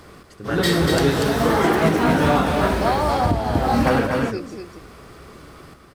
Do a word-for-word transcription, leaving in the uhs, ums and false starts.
İşte ben de